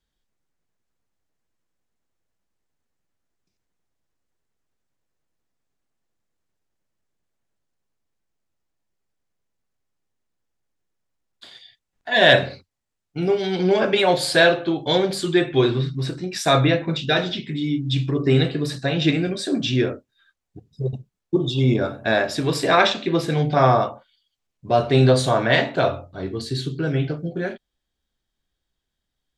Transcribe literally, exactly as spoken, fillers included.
É, não, não é bem ao certo antes ou depois. Você você tem que saber a quantidade de, de, de proteína que você está ingerindo no seu dia. Por dia. É, se você acha que você não está batendo a sua meta, aí você suplementa com colher.